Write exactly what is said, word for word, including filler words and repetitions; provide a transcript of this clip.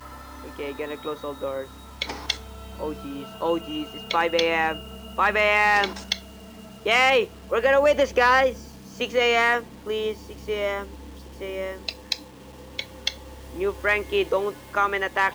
Okay, gonna close all doors. Oh jeez, oh jeez, it's five A M five A M Yay! We're gonna win this, guys. six A M please, six A M six A M New Frankie, don't come and attack